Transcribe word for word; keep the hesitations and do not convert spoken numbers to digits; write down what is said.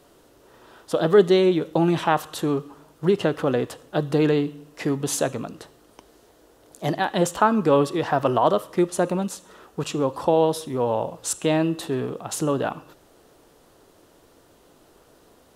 So every day, you only have to recalculate a daily cube segment. And as time goes, you have a lot of cube segments, which will cause your scan to uh, slow down.